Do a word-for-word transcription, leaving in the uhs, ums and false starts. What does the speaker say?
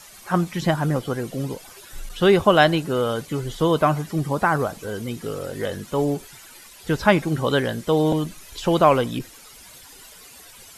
他们之前还没有做这个工作，所以后来那个就是所有当时众筹大软的那个人都就参与众筹的人都收到了一